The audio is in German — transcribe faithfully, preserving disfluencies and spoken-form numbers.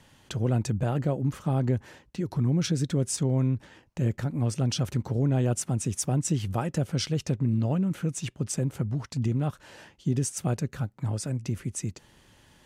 Die Roland-Berger-Umfrage, die ökonomische Situation der Krankenhauslandschaft im Corona-Jahr zwanzig zwanzig weiter verschlechtert. Mit neunundvierzig Prozent verbuchte demnach jedes zweite Krankenhaus ein Defizit.